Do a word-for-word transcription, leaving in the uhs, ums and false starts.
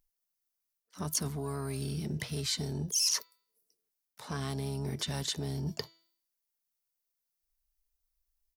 thoughts of worry, impatience, planning, or judgment.